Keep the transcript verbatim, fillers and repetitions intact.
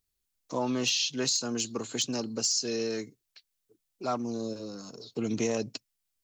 هو مش لسه مش بروفيشنال، بس آه، لعب آه، اولمبياد.